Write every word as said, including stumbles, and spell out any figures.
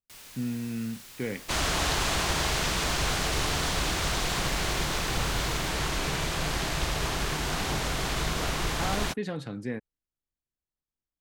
嗯，对。它非常常见。